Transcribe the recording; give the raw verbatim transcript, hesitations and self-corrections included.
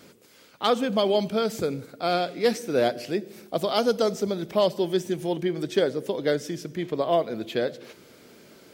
I was with my one person uh, yesterday, actually. I thought, as I'd done some of the pastoral visiting for all the people in the church, I thought I'd go and see some people that aren't in the church.